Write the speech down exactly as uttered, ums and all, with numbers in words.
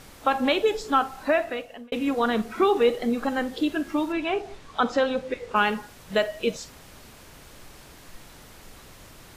But maybe it's not perfect, and maybe you want to improve it, and you can then keep improving it until you find that it's